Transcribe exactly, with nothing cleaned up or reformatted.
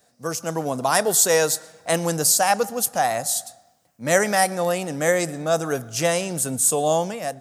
Verse number one, the Bible says, "And when the Sabbath was past, Mary Magdalene and Mary the mother of James and Salome had